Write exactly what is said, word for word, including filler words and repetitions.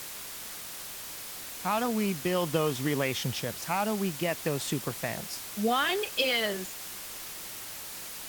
How do we build those relationships? How do we get those super fans? One is